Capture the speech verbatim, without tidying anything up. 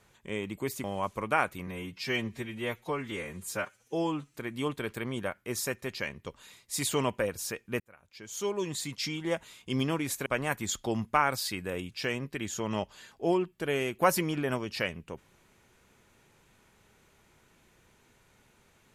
eh, di questi approdati nei centri di accoglienza, oltre, di oltre tremilasettecento si sono perse le tracce. Solo in Sicilia i minori stranieri scomparsi dai centri sono oltre quasi millenovecento.